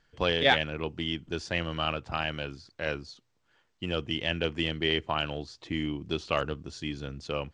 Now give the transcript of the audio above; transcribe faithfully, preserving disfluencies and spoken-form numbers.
play again, yeah. it'll be the same amount of time as, as, you know, the end of the N B A finals to the start of the season. So